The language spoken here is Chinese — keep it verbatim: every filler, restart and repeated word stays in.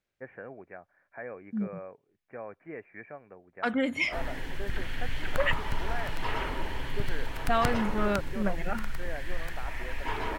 神武将，还有一个叫借徐胜的武将。啊，对对。啊，对对，他出来就是。然后你就没了。对呀、啊，又能拿别的。